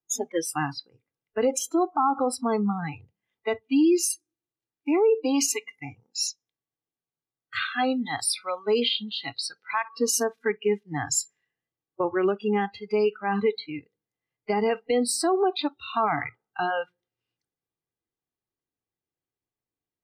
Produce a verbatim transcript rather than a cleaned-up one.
said this last week, but it still boggles my mind that these very basic things, kindness, relationships, a practice of forgiveness, what we're looking at today, gratitude, that have been so much a part of